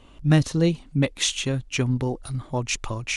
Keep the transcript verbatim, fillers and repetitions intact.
Medley, mixture, jumble and hodgepodge.